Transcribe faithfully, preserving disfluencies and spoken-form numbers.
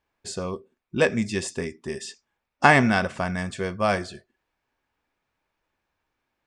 So let me just state this. I am not a financial advisor.